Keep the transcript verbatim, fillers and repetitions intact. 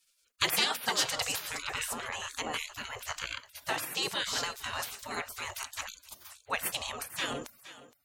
As he also wanted to be serious money and not coincidence, so Steve went out to his Ford Transit, which came soon.